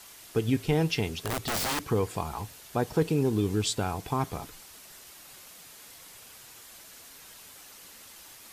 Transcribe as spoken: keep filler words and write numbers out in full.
but you can change that to Z profile by clicking the louver style pop-up.